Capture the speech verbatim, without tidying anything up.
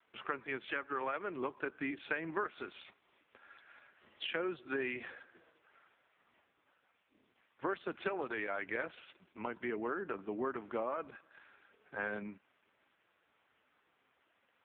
First Corinthians chapter eleven looked at these same verses. It shows the versatility, I guess, might be a word, of the Word of God, and